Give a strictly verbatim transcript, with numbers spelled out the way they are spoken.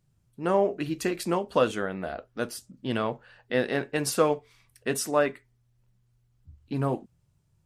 No, he takes no pleasure in that. That's, you know, and, and, and so it's like, you know,